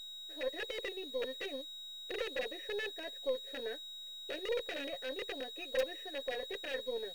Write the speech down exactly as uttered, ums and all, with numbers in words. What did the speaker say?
হঠাৎ তিনি বলতেন, তুমি গবেষণার কাজ করছো না, এমনি করলে আমি তোমাকে গবেষণা করাতে পারবো না।